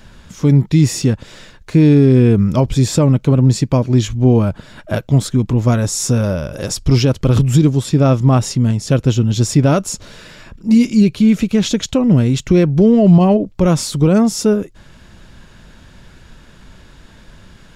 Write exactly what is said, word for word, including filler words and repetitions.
Foi notícia que a oposição na Câmara Municipal de Lisboa uh, conseguiu aprovar essa, esse projeto para reduzir a velocidade máxima em certas zonas da cidade. E, e aqui fica esta questão, não é? Isto é bom ou mau para a segurança?